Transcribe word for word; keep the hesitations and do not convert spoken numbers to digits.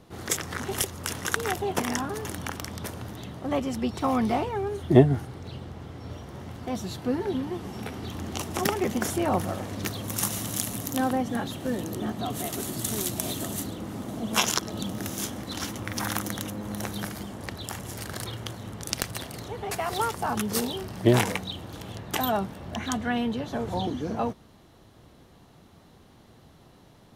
Yeah, there they are. Well, they just be torn down. Yeah. There's a spoon. I wonder if it's silver. No, that's not a spoon. I thought that was a spoon handle. Yeah, they got lots of them, Jimmy. Yeah. Uh, hydrangeas. Or, oh, yeah. Oh,